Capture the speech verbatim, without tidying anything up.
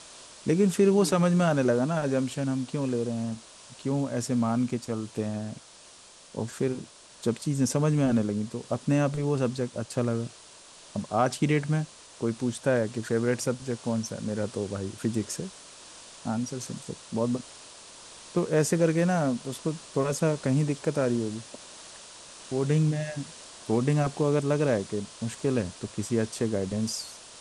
लेकिन फिर वो हम्म। समझ में आने लगा ना, अजम्पशन हम क्यों ले रहे हैं, क्यों ऐसे मान के चलते हैं। और फिर जब चीज़ें समझ में आने लगी तो अपने आप ही वो सब्जेक्ट अच्छा लगा। अब आज की डेट में कोई पूछता है कि फेवरेट सब्जेक्ट कौन सा है, मेरा तो भाई फिजिक्स है, आंसर सिंपल बहुत बड़ा। तो ऐसे करके ना उसको थोड़ा सा कहीं दिक्कत आ रही होगी कोडिंग में। कोडिंग आपको अगर लग रहा है कि मुश्किल है तो किसी अच्छे गाइडेंस